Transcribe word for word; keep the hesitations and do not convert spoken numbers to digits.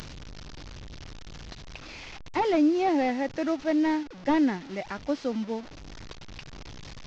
Ele nyiehe ɣetoɖoƒe na Ghana le Akosombo.